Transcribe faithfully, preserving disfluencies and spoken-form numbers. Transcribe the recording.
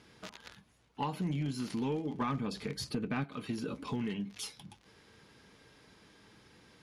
Often uses low roundhouse kicks to the back of his opponent.